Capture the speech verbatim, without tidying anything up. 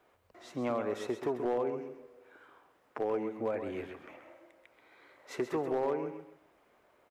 Signore, se tu vuoi, puoi guarirmi. Se tu vuoi,